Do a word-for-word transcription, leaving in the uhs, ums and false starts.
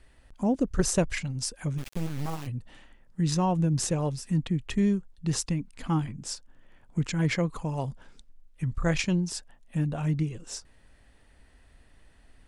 All the perceptions of the human mind resolve themselves into two distinct kinds, which I shall call impressions and ideas.